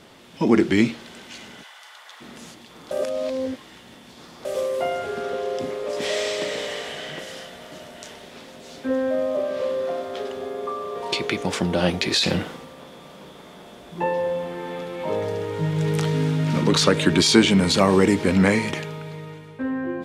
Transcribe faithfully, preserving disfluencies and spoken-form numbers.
What would it be? Keep people from dying too soon. It looks like your decision has already been made.